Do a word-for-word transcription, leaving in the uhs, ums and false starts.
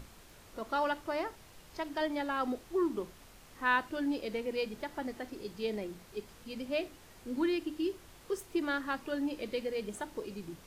to Kaolack toya caggal ñalawma ɓulɗo ha tolni e degré ji capanɗe tati e jeenayi e kikiɗe he ngureki ki ustima ha tolni e degré ji sappo e ɗiɗi